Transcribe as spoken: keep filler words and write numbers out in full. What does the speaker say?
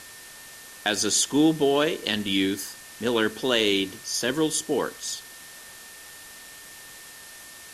As a schoolboy and youth, Miller played several sports.